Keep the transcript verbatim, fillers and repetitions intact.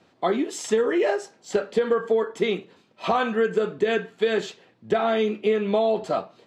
Are you serious? September fourteenth, hundreds of dead fish dying in Malta.